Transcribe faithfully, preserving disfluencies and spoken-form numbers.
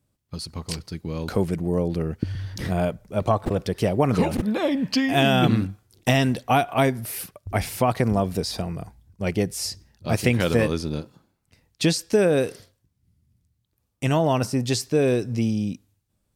Post-apocalyptic world. COVID world or uh, apocalyptic. Yeah, one of the COVID nineteen. Um, and I I've, I fucking love this film though. Like it's, That's I think incredible, that isn't it? Just the, in all honesty, just the, the,